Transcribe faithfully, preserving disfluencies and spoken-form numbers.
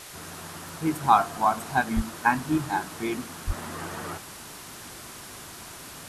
His heart was heavy and he had failed.